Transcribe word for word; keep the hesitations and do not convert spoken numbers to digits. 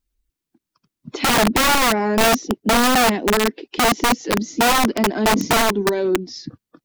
Tabaron's new network consists of sealed and unsealed roads.